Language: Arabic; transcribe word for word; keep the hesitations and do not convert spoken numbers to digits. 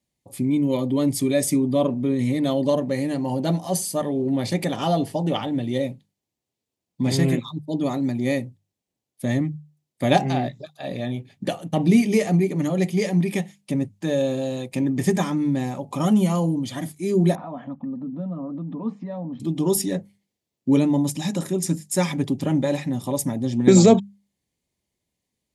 في مين وعدوان ثلاثي وضرب هنا وضرب هنا، ما هو ده مأثر ومشاكل على الفاضي وعلى المليان، مشاكل امم. على الفاضي وعلى المليان. فاهم؟ فلا امم. لا يعني ده، طب ليه ليه امريكا، ما انا هقول لك ليه امريكا كانت آه، كانت بتدعم آه، اوكرانيا ومش عارف ايه، ولا واحنا كنا ضدنا ضد روسيا ومش ضد روسيا، ولما مصلحتها خلصت اتسحبت، وترامب قال احنا خلاص ما عدناش بندعم. بالظبط.